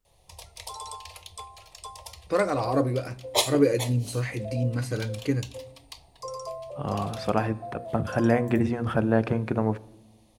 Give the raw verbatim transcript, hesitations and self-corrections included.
اتفرج على عربي بقى، عربي قديم، صلاح الدين مثلا كده. اه صراحة، طب ما نخليها انجليزي ونخليها كان كده.